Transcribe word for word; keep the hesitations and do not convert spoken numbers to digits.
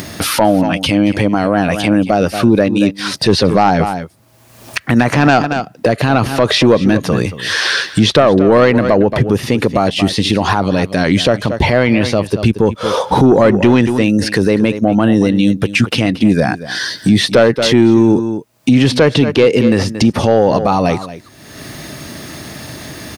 phone. I can't even pay my rent. I can't even buy the food I need to survive. And that kind of that kind of fucks you up mentally. You start worrying about what people think about you since you don't have it like that. You start comparing yourself to people who are doing things because they make more money than you, but you can't do that. You start to you just start to get in this deep hole about like